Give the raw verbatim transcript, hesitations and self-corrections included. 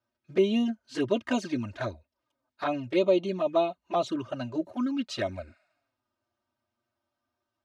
बेयो जोबोद गाज्रि मोनथाव! आं बेबायदि माबा मासुल होनांगौखौनो मिथियामोन!